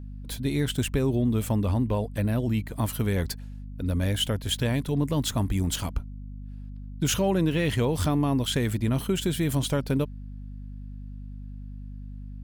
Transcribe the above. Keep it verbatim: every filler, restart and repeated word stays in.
De eerste speelronde van de Handbal N L League afgewerkt en daarmee start de strijd om het landskampioenschap. De scholen in de regio gaan maandag zeventien augustus weer van start en dat